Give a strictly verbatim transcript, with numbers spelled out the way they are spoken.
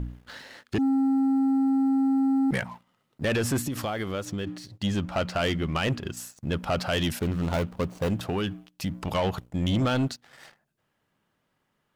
Ja. Ja, das ist die Frage, was mit diese Partei gemeint ist. Eine Partei, die fünf Komma fünf Prozent holt, die braucht niemand.